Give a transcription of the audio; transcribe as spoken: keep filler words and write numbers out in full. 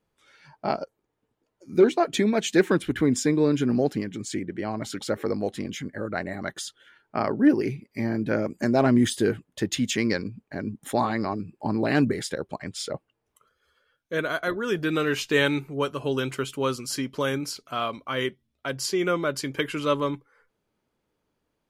Uh, there's not too much difference between single engine and multi-engine C, to be honest, except for the multi-engine aerodynamics, uh, really. And, uh, and that I'm used to, to teaching and, and flying on, on land-based airplanes. So. And I, I really didn't understand what the whole interest was in seaplanes. Um, I, I'd seen them, I'd seen pictures of them.